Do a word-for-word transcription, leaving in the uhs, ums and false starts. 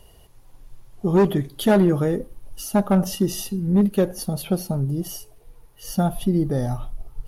Rue de Kerlioret, cinquante-six mille quatre cent soixante-dix Saint-Philibert